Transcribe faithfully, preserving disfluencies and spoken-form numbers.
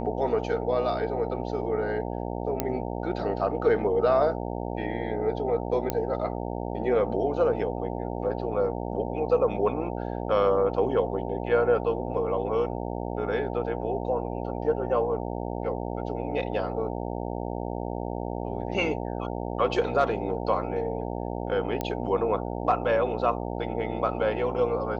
bố con nói chuyện qua lại xong rồi tâm sự này, xong mình cứ thẳng thắn cởi mở ra ấy. Thì nói chung là tôi mới thấy là à, hình như là bố rất là hiểu mình, nói chung là bố cũng rất là muốn uh, thấu hiểu mình này kia, nên là tôi cũng mở lòng hơn. Từ đấy thì tôi thấy bố con cũng thân thiết với nhau hơn, kiểu nói chung cũng nhẹ nhàng hơn. Tôi thì nói chuyện gia đình toàn để, để mấy chuyện buồn không à. Bạn bè ông làm sao, tình hình bạn bè yêu đương dạo này